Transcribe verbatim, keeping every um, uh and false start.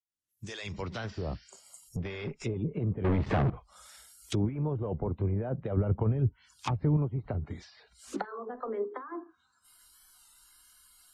de la importancia del entrevistado. Tuvimos la oportunidad de hablar con él hace unos instantes. Vamos a comenzar.